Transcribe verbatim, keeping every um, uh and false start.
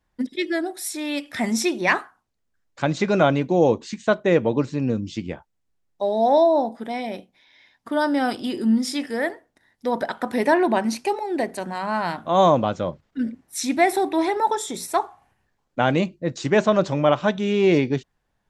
음식은 혹시 간식이야? 간식은 아니고 식사 때 먹을 수 있는 음식이야. 어, 그래. 그러면 이 음식은 너 아까 배달로 많이 시켜 먹는다 했잖아. 어, 맞아. 음, 집에서도 해 먹을 수 있어? 나니? 집에서는 정말 하기 그